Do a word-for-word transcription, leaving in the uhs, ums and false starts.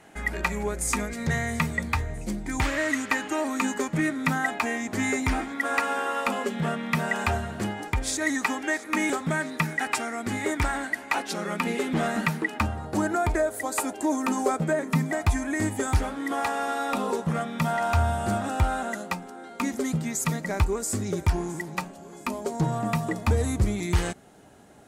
Baby, what's your name? The way you dey go, you go be my baby. Mama, oh mama. Sure you go make me your man. Achoro me man, achoro me man. We no there for school, I beg you make you leave your grandma, oh grandma. Give me kiss, make I go sleep, oh, oh, oh baby.